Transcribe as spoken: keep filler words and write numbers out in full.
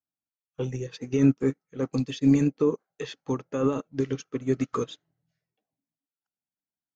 Al día siguiente, el acontecimiento es portada de los periódicos.